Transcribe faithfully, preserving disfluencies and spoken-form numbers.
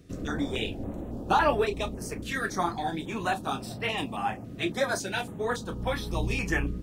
thirty-eight. That'll wake up the Securitron army you left on standby and give us enough force to push the Legion